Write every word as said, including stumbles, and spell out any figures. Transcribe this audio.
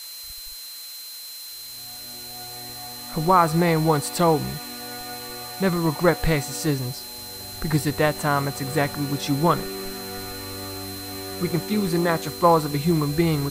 A wise man once told me, never regret past decisions, because at that time that's exactly what you wanted. We confuse the natural flaws of a human being with